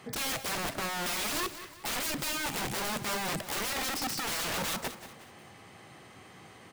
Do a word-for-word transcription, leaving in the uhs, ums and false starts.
Everything is anything with anyone to say.